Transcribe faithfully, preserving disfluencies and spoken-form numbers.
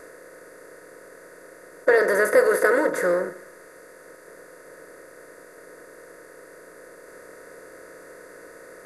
Pero entonces te gusta mucho.